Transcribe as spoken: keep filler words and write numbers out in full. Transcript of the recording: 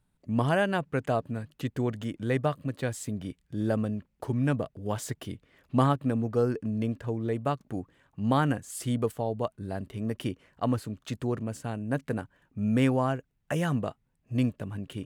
ꯃꯍꯥꯔꯥꯅꯥ ꯄ꯭ꯔꯇꯥꯞꯅ ꯆꯤꯠꯇꯣꯔꯒꯤ ꯂꯩꯕꯥꯛ ꯃꯆꯥꯁꯤꯡꯒꯤ ꯂꯃꯟ ꯈꯨꯝꯅꯕ ꯋꯥꯁꯛꯈꯤ꯫ ꯃꯍꯥꯛꯅ ꯃꯨꯘꯜ ꯅꯤꯡꯊꯧ ꯂꯩꯕꯥꯛꯄꯨ ꯃꯥꯅ ꯁꯤꯕ ꯐꯥꯎꯕ ꯂꯥꯟꯊꯦꯡꯅꯈꯤ ꯑꯃꯁꯨꯡ ꯆꯤꯠꯇꯣꯔ ꯃꯁꯥ ꯅꯠꯇꯅ ꯃꯦꯋꯥꯔ ꯑꯌꯥꯝꯕ ꯅꯤꯡꯇꯝꯍꯟꯈꯤ꯫